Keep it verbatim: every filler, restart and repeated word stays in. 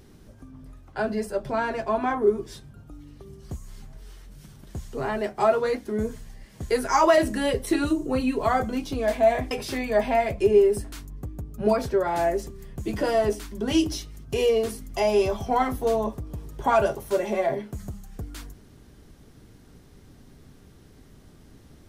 I'm just applying it on my roots. Applying it all the way through. It's always good too when you are bleaching your hair. Make sure your hair is moisturized because bleach is a harmful product for the hair.